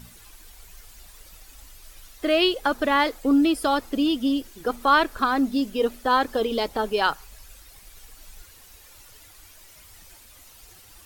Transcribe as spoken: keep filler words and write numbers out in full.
त्रेई अप्रैल उन्नी सौ त्रीह् गी गफ्फार खान गी गिरफ्तार करी लैता गेआ।